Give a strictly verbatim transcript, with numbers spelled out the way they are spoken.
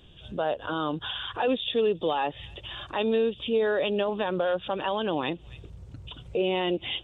But um, I was truly blessed. I moved here in November from Illinois. And